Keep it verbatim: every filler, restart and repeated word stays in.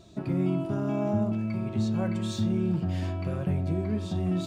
Gave up, it is hard to see, but I do resist.